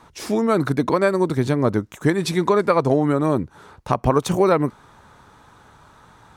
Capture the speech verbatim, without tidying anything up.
추우면 그때 꺼내는 것도 괜찮은 것 같아요. 괜히 치킨 꺼냈다가 더우면은 다 바로 차고 자면